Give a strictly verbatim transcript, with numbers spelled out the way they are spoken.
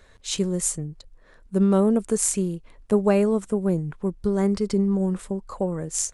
She listened. The moan of the sea, the wail of the wind, were blended in mournful chorus.